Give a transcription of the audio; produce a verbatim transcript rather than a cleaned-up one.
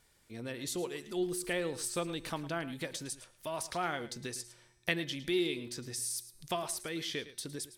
And then you sort it, all the scales suddenly come down. You get to this vast cloud, to this energy being, to this vast spaceship, to this